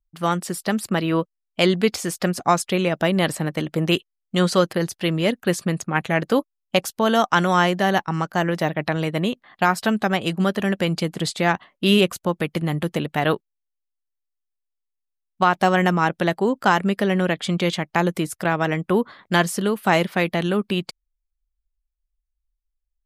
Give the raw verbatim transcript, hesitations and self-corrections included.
Advance systems మరియు Elbit systems ఆస్ట్రేలియాపై నిరసన తెలిపింది. New south Wales premier Chris mince మాట్లాడుతూ ఎక్స్పోలో అణు ఆయుధాల అమ్మకాలు జరగటం లేదని, రాష్ట్రం తమ ఎగుమతులను పెంచే దృష్ట్యా ఈ ఎక్స్పో పెట్టిందంటూ తెలిపారు. వాతావరణ మార్పులకు కార్మికులను రక్షించే చట్టాలు తీసుకురావాలంటూ నర్సులు, ఫైర్ ఫైటర్లు, టీచర్లు